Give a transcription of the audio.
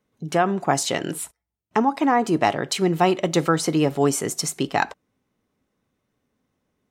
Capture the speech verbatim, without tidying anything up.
Dumb questions. And what can I do better to invite a diversity of voices to speak up?